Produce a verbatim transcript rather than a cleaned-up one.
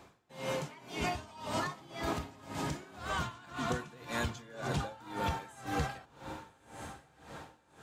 Birthday, Andrea. I love you.